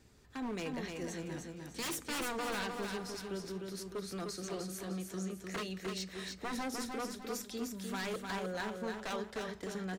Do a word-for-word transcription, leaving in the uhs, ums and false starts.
A Mega Artesanato. Te esperando lá com os nossos produtos, com os nossos lançamentos incríveis, com os nossos produtos que vai alavancar o teu artesanato